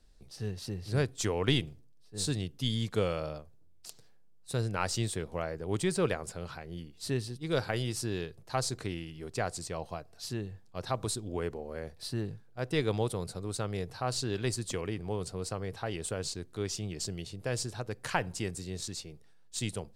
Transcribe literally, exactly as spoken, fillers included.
是是是，所以九令是你第一个算是拿薪水回来的，我觉得这有两层含义。是是，一个含义是它是可以有价值交换的，是啊，它不是无为不为，是啊。第二个某种程度上面，它是类似九令，某种程度上面它也算是歌星，也是明星，但是它的看见这件事情是一种